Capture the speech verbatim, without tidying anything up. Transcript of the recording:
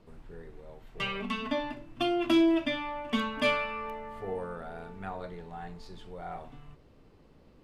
work very well for, for uh, melody lines as well.